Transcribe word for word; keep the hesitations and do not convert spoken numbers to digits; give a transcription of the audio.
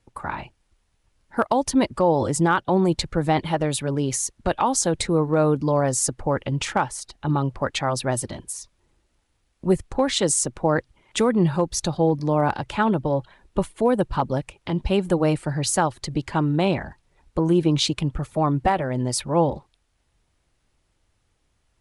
cry. Her ultimate goal is not only to prevent Heather's release, but also to erode Laura's support and trust among Port Charles residents. With Portia's support, Jordan hopes to hold Laura accountable before the public and pave the way for herself to become mayor, believing she can perform better in this role.